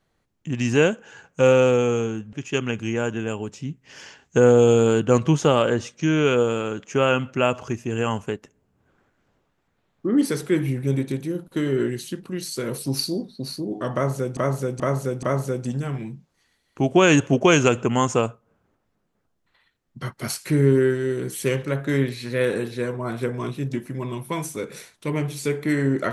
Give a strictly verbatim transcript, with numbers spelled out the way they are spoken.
Je disais euh, que tu aimes les grillades et les rôtis. Euh, dans tout ça, est-ce que euh, tu as un plat préféré en fait? Oui, oui, c'est ce que je viens de te dire, que je suis plus euh, foufou, foufou à base de base de base de base d'igname. Pourquoi, pourquoi exactement ça? Bah parce que c'est un plat que j'ai j'ai man- j'ai mangé depuis mon enfance. Toi-même, tu sais que